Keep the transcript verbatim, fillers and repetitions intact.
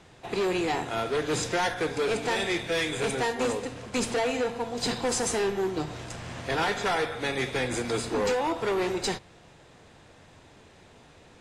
prioridad. Uh, they're distracted with están, many things in están this world. distraídos con muchas cosas en el mundo. And I tried many things in this world. Yo probé muchas